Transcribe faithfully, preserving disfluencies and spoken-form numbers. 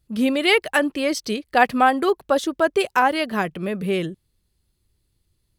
घिमिरेक अन्त्येष्टि काठमाण्डूक पशुपति आर्य घाटमे भेल।